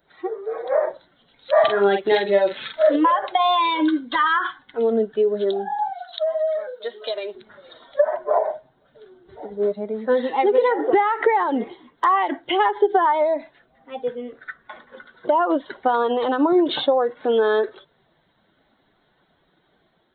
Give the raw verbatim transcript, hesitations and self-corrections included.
I'm like, no joke. My band. I want to deal with him. Just kidding. Irritating. Look at our background. I had a pacifier. I didn't. That was fun, and I'm wearing shorts and that.